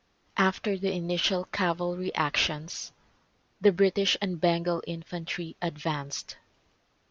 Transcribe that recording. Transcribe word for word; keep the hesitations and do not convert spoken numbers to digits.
After the initial cavalry actions, the British and Bengal infantry advanced.